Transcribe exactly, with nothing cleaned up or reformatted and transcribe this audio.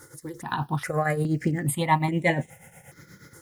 apoyó ahí financieramente a la